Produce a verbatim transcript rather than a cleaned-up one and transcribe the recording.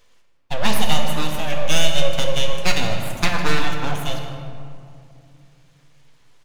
The residents also engage in